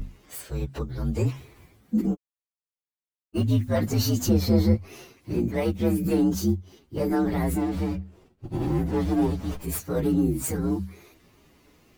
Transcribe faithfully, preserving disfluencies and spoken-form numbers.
swoje poglądy. I bardzo się cieszę, że dwaj prezydenci jadą razem, że trochę jakieś te spory między sobą